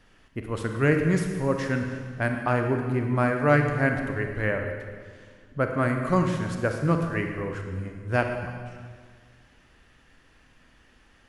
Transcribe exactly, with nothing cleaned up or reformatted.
It was a great misfortune, and I would give my right hand to repair it. But my conscience does not reproach me that much.